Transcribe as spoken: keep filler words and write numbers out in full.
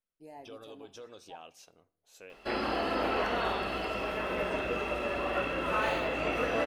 Giorno dopo lievitano. giorno si alzano. Sì.